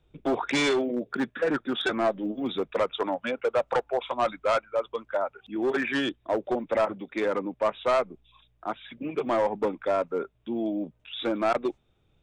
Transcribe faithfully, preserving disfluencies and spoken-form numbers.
porque o critério que o Senado usa tradicionalmente é da proporcionalidade das bancadas. E hoje, ao contrário do que era no passado, a segunda maior bancada do Senado